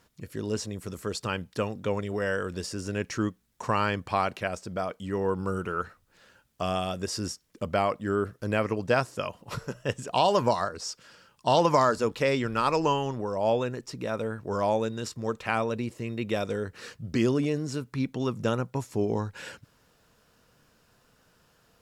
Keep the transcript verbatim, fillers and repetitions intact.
If you're listening for the first time, don't go anywhere. This isn't a true crime podcast about your murder. Uh, this is about your inevitable death, though. It's all of ours. All of ours, okay? You're not alone. We're all in it together. We're all in this mortality thing together. Billions of people have done it before.